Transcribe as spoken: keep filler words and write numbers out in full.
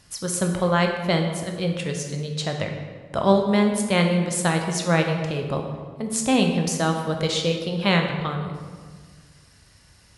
with some polite feints of interest in each other, the old man standing beside his writing table and staying himself with a shaking hand upon it.